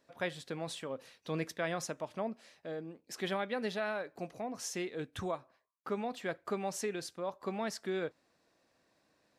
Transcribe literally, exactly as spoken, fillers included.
Après, justement, sur ton expérience à Portland, euh, ce que j'aimerais bien déjà comprendre, c'est euh, toi. Comment tu as commencé le sport ? Comment est-ce que